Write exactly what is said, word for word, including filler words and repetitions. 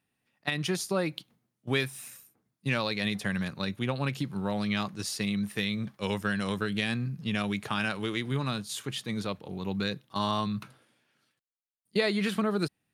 And just like with, you know, like any tournament, like we don't want to keep rolling out the same thing over and over again. You know, we kind of we, we want to switch things up a little bit. Um, yeah, you just went over the